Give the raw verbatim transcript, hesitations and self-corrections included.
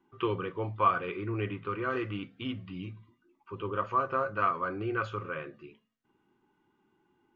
ottobre compare in un editoriale di I D fotografata da Vanina Sorrenti.